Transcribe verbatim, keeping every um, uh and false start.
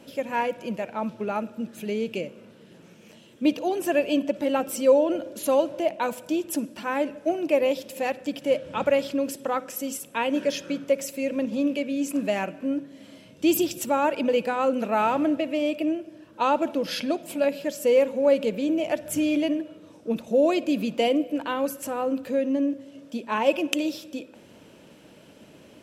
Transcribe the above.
Sicherheit in der ambulanten Pflege. Mit unserer Interpellation sollte auf die zum Teil ungerechtfertigte Abrechnungspraxis einiger Spitex-Firmen hingewiesen werden, die sich zwar im legalen Rahmen bewegen, aber durch Schlupflöcher sehr hohe Gewinne erzielen und hohe Dividenden auszahlen können, die eigentlich die